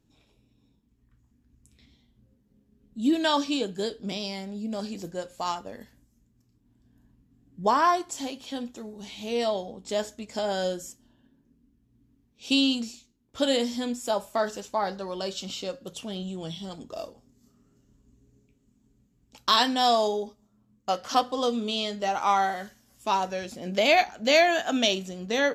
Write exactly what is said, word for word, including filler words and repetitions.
You know he a good man. You know he's a good father. Why take him through hell just because he put himself first as far as the relationship between you and him go? I know a couple of men that are fathers, and they're they're amazing. They're